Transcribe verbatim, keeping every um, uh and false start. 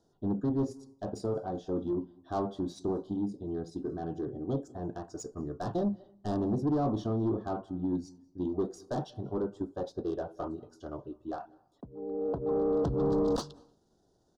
In the previous episode, I showed you how to store keys in your secret manager in Wix and access it from your backend. And in this video, I'll be showing you how to use the Wix fetch in order to fetch the data from the external A P I.